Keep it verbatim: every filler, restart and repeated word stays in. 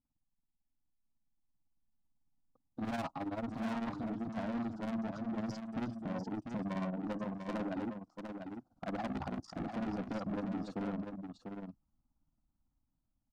لا انا عارف ان هو مخرج صوت عالي، فاهم، بيحب ناس كتير، فقلت ما اقدر اتفرج عليه اتفرج عليه. انا بحب الحاجات، بحب الذكاء برضه، الصور برضه الصور